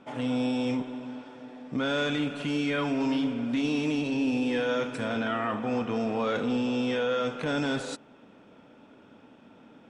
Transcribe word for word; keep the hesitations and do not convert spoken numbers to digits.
الرحيم مالك يوم الدين إياك نعبد وإياك نستعين